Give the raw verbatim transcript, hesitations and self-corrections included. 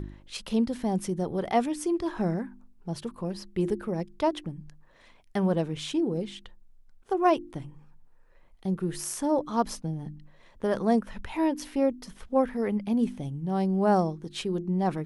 she came to fancy that whatever seemed to her must, of course, be the correct judgment, and whatever she wished, the right thing, and grew so obstinate that at length her parents feared to thwart her in anything, knowing well that she would never